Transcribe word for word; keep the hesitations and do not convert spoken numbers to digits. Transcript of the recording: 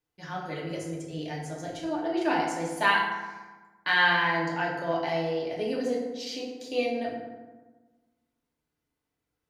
You're hungry, let me get something to eat, and so I was like, "Do you know what, let me try it." So I sat and I got a I think it was a chicken